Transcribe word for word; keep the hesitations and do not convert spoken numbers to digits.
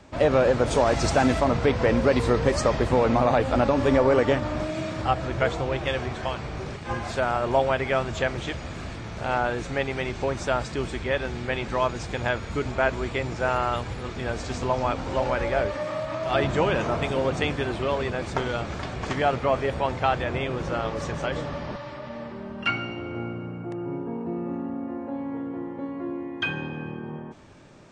Ever, ever tried to stand in front of Big Ben ready for a pit stop before in my life, and I don't think I will again. After the crash on the weekend, everything's fine. It's uh, a long way to go in the championship. Uh, there's many, many points uh, still to get, and many drivers can have good and bad weekends. Uh, you know, it's just a long way, long way to go. I enjoyed it, and I think all the team did as well. You know, to uh, to be able to drive the F one car down here was uh, was sensational.